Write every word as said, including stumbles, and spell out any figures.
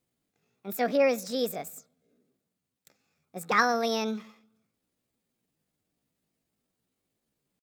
And so here is Jesus, this Galilean